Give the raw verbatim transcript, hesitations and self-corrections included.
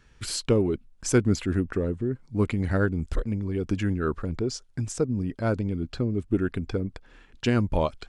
"Stow it," said Mister Hoopdriver, looking hard and threateningly at the junior apprentice, and suddenly adding in a tone of bitter contempt, "Jam pot."